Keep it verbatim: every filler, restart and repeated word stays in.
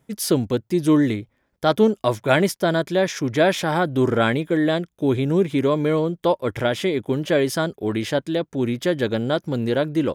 संपत्ती जोडली, तातूंत अफगाणिस्तानांतल्या शुजा शाह दुर्राणीकडल्यान कोहिनूर हिरो मेळोवन तो अठराशें एकुणचाळीस त ओडिशांतल्या पुरीच्या जगन्नाथ मंदिराक दिलो.